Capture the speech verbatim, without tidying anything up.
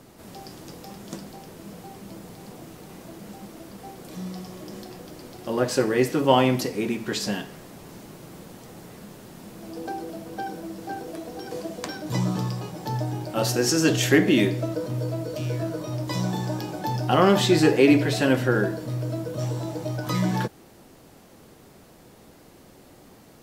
Alexa, raise the volume to eighty percent. Oh, so this is a tribute. I don't know if she's at eighty percent of her